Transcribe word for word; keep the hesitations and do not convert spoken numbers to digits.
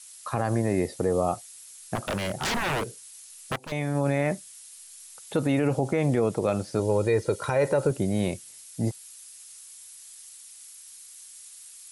絡みで、それは。なんかね、ある保険をね、ちょっといろいろ保険料とかの都合で、それ変えたときに、